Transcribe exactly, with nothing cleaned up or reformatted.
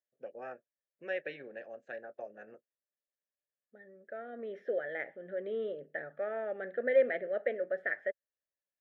แบบว่าไม่ไปอยู่ใน on-site ณตอนนั้นน่ะมันก็มีส่วนแหละคุณโทนี่แต่ก็มันก็ไม่ได้หมายถึงว่าเป็นอุปสรรคเสีย